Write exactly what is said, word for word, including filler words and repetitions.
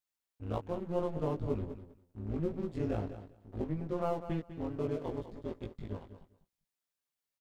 নকলগরম হ্রদ হল মুলুগু জেলার গোবিন্দরাওপেট মন্ডলে অবস্থিত একটি হ্রদ।